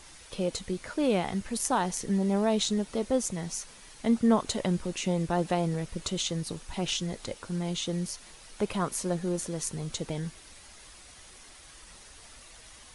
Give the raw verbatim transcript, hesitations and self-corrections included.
care to be clear and precise in the narration of their business, and not to importune by vain repetitions or passionate declamations the counsellor who is listening to them.